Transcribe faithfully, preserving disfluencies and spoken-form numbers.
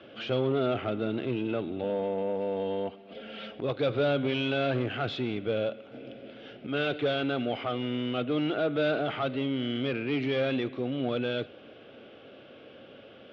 يخشون أحدا إلا الله وكفى بالله حسيبا. ما كان محمد أبا أحد من رجالكم ولكن